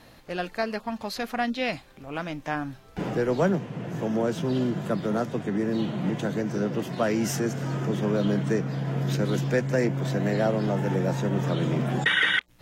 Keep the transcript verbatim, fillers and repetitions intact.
El alcalde Juan José Frangé lo lamenta. Pero bueno, como es un campeonato que viene mucha gente de otros países, pues obviamente se respeta y pues se negaron las delegaciones a venir.